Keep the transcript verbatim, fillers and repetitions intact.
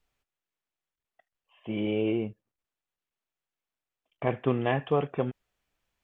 Sì, Cartoon Network